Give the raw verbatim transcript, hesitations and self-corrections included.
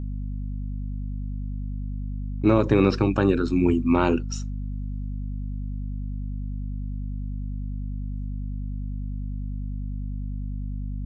No, tengo unos compañeros muy malos.